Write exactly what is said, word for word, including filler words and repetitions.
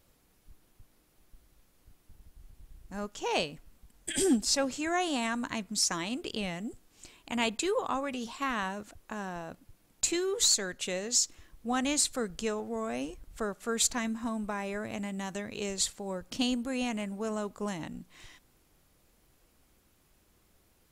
Okay, so here I am, I'm signed in, and I do already have uh, two searches. One is for Gilroy for first-time home buyer, and another is for Cambrian and Willow Glen.